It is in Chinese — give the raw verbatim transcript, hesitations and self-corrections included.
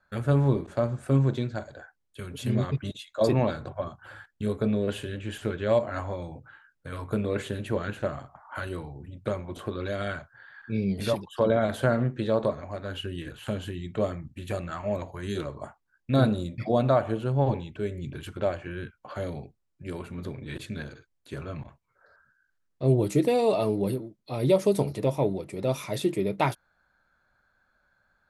能丰富丰丰富精彩的，就起码比起高中来的话，你有更多的时间去社交，然后有更多的时间去玩耍，还有一段不错的恋爱。嗯，一段是的，是的。不错恋爱虽然比较短的话，但是也算是一段比较难忘的回忆了吧？那嗯。你读完大学之后，你对你的这个大学还有有什么总结性的结论吗？呃，我觉得，呃，我呃要说总结的话，我觉得还是觉得大。